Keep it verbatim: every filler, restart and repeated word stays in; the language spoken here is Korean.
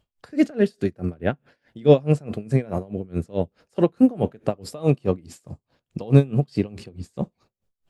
크게 잘릴 수도 있단 말이야. 이거 항상 동생이랑 나눠 먹으면서 서로 큰 거 먹겠다고 싸운 기억이 있어. 너는 혹시 이런 기억 있어?